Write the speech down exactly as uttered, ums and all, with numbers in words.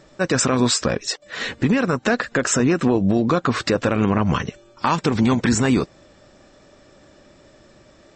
а сразу ставить. Примерно так, как советовал Булгаков в театральном романе. Автор в нем признает: